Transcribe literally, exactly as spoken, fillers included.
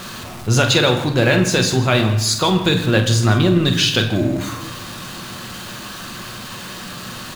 Zacierał chude ręce, słuchając skąpych, lecz znamiennych szczegółów.